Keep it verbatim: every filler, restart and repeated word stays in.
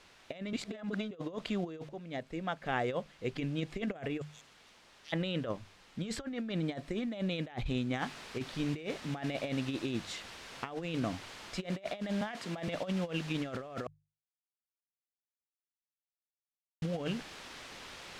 En miriambo ng'injogo kiwuoyo kuom nyathi makayo e kind nyithindo ariyo. Nindo nyiso ni min nyathi ne nindo ahinya e kinde mane en gi ich. Awino tiende en ng'at mane onyuol gi nyororo muol